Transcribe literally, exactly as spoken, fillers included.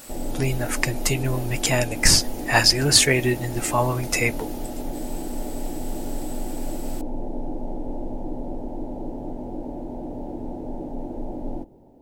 Plane of continuum mechanics, as illustrated in the following table.